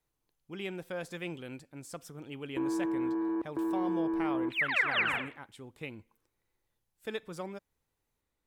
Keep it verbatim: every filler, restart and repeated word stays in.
William the First of England and subsequently William the Second held far more power in French lands than the actual king. Philip was on the